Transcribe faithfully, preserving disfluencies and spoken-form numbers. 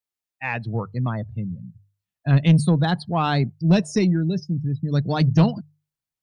ads work, in my opinion. Uh, and so that's why, let's say you're listening to this and you're like, well, I don't